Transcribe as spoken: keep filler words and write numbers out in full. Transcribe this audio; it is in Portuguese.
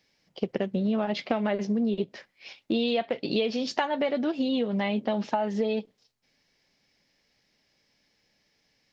que para mim eu acho que é o mais bonito. E a, e a gente está na beira do rio, né? Então fazer